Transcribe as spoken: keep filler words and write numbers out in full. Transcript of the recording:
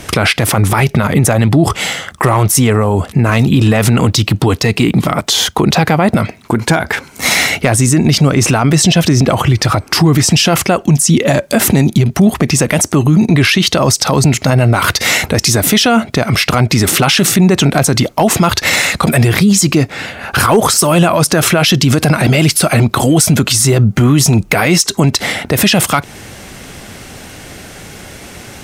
Stefan Weidner in seinem Buch Ground Zero, nine eleven und die Geburt der Gegenwart. Guten Tag, Herr Weidner. Guten Tag. Ja, Sie sind nicht nur Islamwissenschaftler, Sie sind auch Literaturwissenschaftler und Sie eröffnen Ihr Buch mit dieser ganz berühmten Geschichte aus Tausend und einer Nacht. Da ist dieser Fischer, der am Strand diese Flasche findet und als er die aufmacht, kommt eine riesige Rauchsäule aus der Flasche, die wird dann allmählich zu einem großen, wirklich sehr bösen Geist und der Fischer fragt,